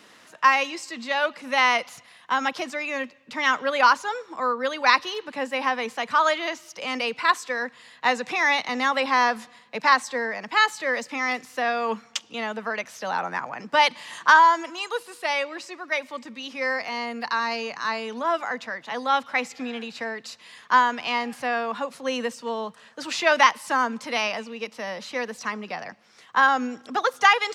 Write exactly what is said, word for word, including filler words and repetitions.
I used to joke that um, my kids are either going to turn out really awesome or really wacky because they have a psychologist and a pastor as a parent, and now they have a pastor and a pastor as parents, so, you know, the verdict's still out on that one. But um, needless to say, we're super grateful to be here, and I, I love our church. I love Christ Community Church, um, and so hopefully this will, this will show that some today as we get to share this time together. Um, but let's dive into